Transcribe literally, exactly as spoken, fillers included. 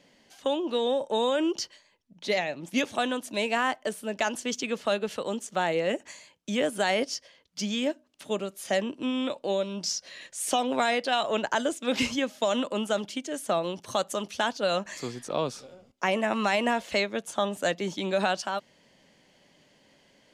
Fungo und Jams. Wir freuen uns mega. Ist eine ganz wichtige Folge für uns, weil ihr seid die Produzenten und Songwriter und alles Mögliche von unserem Titelsong Protz und Platte. So sieht's aus. Einer meiner Favorite Songs, seit ich ihn gehört habe.